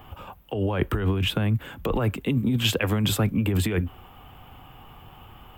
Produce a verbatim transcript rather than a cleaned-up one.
a white privilege thing, but like you just everyone just like gives you like